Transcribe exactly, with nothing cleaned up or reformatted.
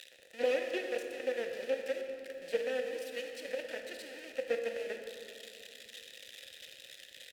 జనాన్ని స్వేచ్ఛగా ఖర్చు చేయలేకపోతున్నారు.